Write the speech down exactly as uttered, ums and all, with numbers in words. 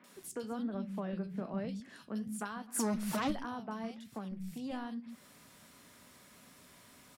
besondere Folge für euch, und zwar zur Fallarbeit von Fian